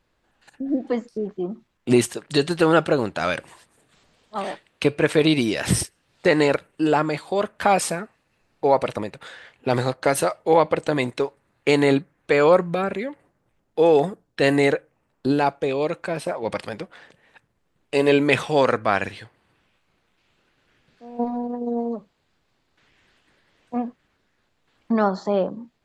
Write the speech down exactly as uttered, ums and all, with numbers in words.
Pues sí, sí. Listo, yo te tengo una pregunta, a ver, A ver. ¿qué preferirías? ¿Tener la mejor casa o apartamento? ¿La mejor casa o apartamento en el peor barrio o tener la peor casa o apartamento en el mejor barrio? Mm, mm, no sé.